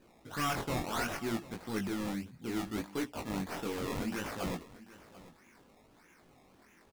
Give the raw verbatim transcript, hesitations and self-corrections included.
crossed out last week before doing the weekly quick points, so I guess I'll